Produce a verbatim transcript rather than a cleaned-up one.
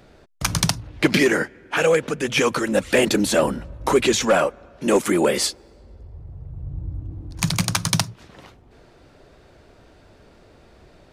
Computer, how do I put the Joker in the Phantom Zone? Quickest route, no freeways.